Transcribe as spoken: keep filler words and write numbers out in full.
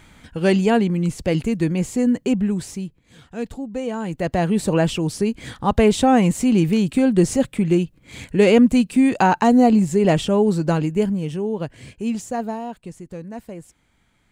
reliant les municipalités de Messine et Bloussy. Un trou béant est apparu sur la chaussée, empêchant ainsi les véhicules de circuler. Le M T Q a analysé la chose dans les derniers jours et il s'avère que c'est un affaissement.